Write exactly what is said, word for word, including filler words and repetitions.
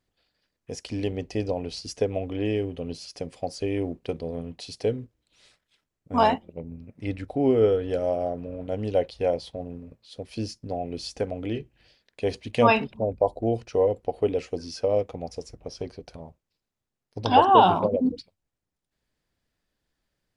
Est-ce qu'ils les mettaient dans le système anglais ou dans le système français ou peut-être dans un autre système? Euh, Ouais. et du coup, euh, il y a mon ami là qui a son, son fils dans le système anglais qui a expliqué un peu Ouais. son parcours, tu vois, pourquoi il a choisi ça, comment ça s'est passé, et cetera. Toi, t'en penses quoi déjà Ah, là, comme ça?